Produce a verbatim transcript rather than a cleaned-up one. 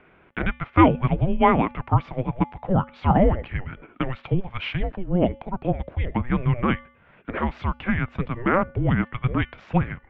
And it befell that a little while after Percival had left the court, Sir Owen came in, and was told of the shameful wrong put upon the queen by the unknown knight, and how Sir Kay had sent a mad boy after the knight to slay him.